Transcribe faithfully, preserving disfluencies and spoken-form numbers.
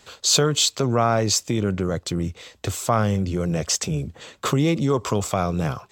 Search the Rise Theater directory to find your next team. Create your profile now.